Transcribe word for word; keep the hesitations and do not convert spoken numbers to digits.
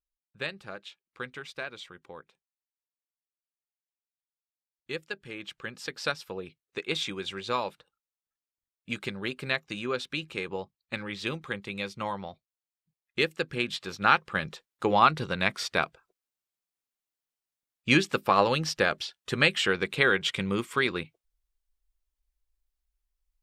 Then touch Printer Status Report. If the page prints successfully, the issue is resolved. You can reconnect the U S B cable and resume printing as normal. If the page does not print, go on to the next step. Use the following steps to make sure the carriage can move freely.